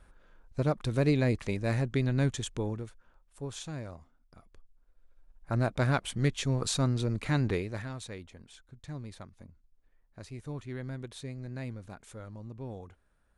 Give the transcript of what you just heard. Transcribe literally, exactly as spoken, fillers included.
that up to very lately there had been a notice board of "For Sale" up, and that perhaps Mitchell, Sons and Candy, the house agents, could tell me something, as he thought he remembered seeing the name of that firm on the board.